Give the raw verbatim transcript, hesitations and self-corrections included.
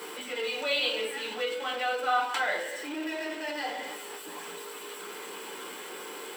He's going to be waiting to see which one goes off first.